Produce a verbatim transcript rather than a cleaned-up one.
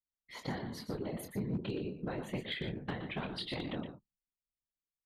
stands for lesbian, gay, bisexual, and transgender.